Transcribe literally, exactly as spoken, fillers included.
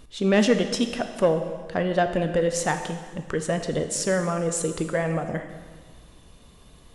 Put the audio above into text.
She measured a teacupful, tied it up in a bit of sake, and presented it ceremoniously to grandmother.